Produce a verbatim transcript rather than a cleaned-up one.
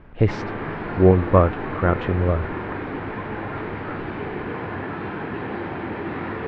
hissed, warned Bud, crouching low.